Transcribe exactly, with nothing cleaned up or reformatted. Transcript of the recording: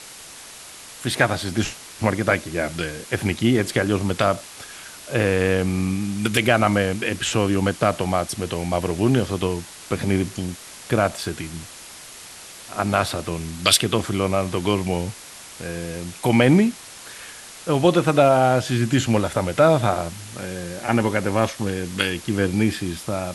Φυσικά θα συζητήσουμε αρκετά και για εθνική, έτσι κι αλλιώς μετά ε, δεν κάναμε επεισόδιο μετά το μάτς με το Μαυροβούνιο, αυτό το παιχνίδι που κράτησε την ανάσα των μπασκετόφιλων ανά τον κόσμο ε, κομμένη. Οπότε θα τα συζητήσουμε όλα αυτά μετά, θα ε, ανεβοκατεβάσουμε ε, κυβερνήσεις, θα